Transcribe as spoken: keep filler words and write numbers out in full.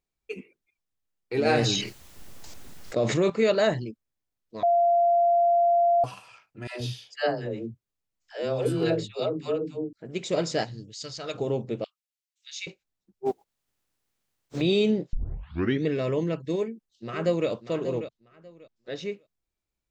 الاهلي. ماشي. في افريقيا الاهلي. صح ماشي. سهله دي. اقول لك دورك. سؤال برضو، اديك سؤال سهل بس اسالك اوروبي بقى. ماشي. مين فريق من اللي هقولهم لك دول معاه دوري ابطال اوروبا؟ ماشي.